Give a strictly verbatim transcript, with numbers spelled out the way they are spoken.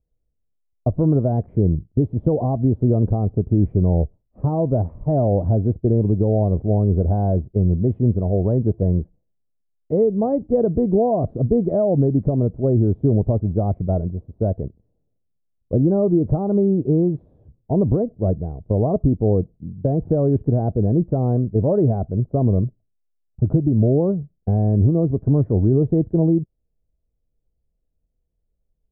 Affirmative action. This is so obviously unconstitutional. How the hell has this been able to go on as long as it has in admissions and a whole range of things? It might get a big loss. A big L may be coming its way here soon. We'll talk to Josh about it in just a second. But, you know, the economy is on the brink right now. For a lot of people, bank failures could happen anytime. They've already happened, some of them. It could be more, and who knows what commercial real estate is going to lead